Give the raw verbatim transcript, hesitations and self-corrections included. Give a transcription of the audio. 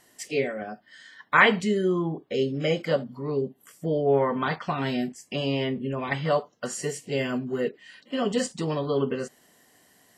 mascara. I do a makeup group for my clients, and, you know, I help assist them with, you know, just doing a little bit of